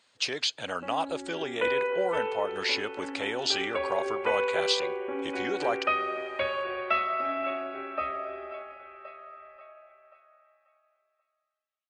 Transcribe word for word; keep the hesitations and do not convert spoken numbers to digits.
Chicks and are not affiliated or in partnership with K L Z or Crawford Broadcasting. If you would like to...